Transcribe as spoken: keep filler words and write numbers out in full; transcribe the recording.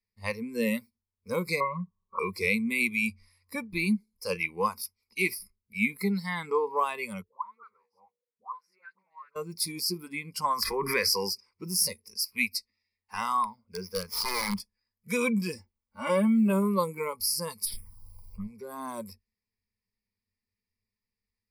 Had him there. Okay, okay, maybe. Could be. Tell you what, if you can handle riding on a another two civilian transport vessels with the sector's fleet. How does that sound? Good. I'm no longer upset. I'm glad.